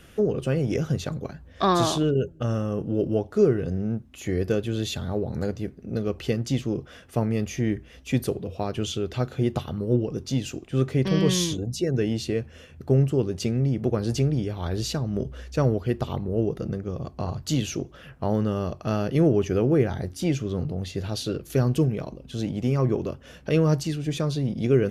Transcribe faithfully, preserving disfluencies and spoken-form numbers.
跟我的专业也很相关，只嗯是呃，我我个人觉得就是想要往那个地那个偏技术方面去去走的话，就是它可以打磨我的技术，就是可以通过实嗯践的一些工作的经历，不管是经历也好还是项目，这样我可以打磨我的那个啊、呃技术。然后呢，呃，因为我觉得未来技术这种东西它是非常重要的，就是一定要有的。它因为它技术就像是一个人